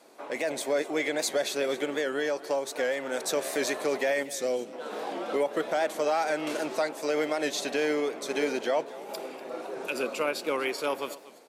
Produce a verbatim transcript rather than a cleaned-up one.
Against Wigan especially, it was going to be a real close game and a tough physical game, so we were prepared for that, and, and thankfully we managed to do to do the job. As a try scorer yourself,